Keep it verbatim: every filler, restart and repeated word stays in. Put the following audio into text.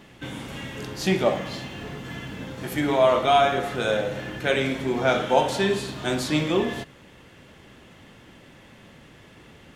Cigarettes. If you are a guy of uh, carrying to have boxes and singles,